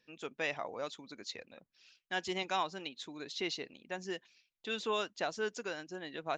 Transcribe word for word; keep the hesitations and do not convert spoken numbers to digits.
你准备好我要出这个钱了，那今天刚好是你出的，谢谢你。但是就是说假设这个人真的就发